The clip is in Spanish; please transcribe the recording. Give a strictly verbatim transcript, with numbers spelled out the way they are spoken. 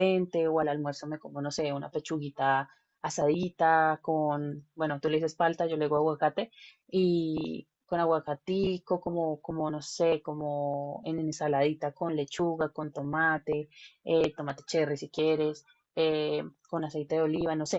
diferente, o al almuerzo me como, no sé, una pechuguita asadita con, bueno, tú le dices palta, yo le digo aguacate, y con aguacatico, como, como, no sé, como en ensaladita con lechuga, con tomate, eh, tomate cherry si quieres, eh, con aceite de oliva, no sé.